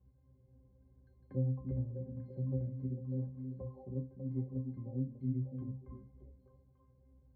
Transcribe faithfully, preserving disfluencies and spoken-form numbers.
Как правильно собрать рюкзак в поход в выходной ютуб.